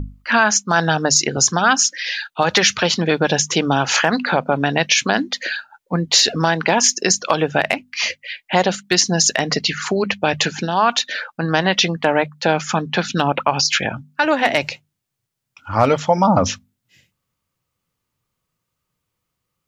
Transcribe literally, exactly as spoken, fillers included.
Podcast. Mein Name ist Iris Maas. Heute sprechen wir über das Thema Fremdkörpermanagement und mein Gast ist Oliver Eck, Head of Business Entity Food bei TÜV Nord und Managing Director von TÜV Nord Austria. Hallo, Herr Eck. Hallo, Frau Maas.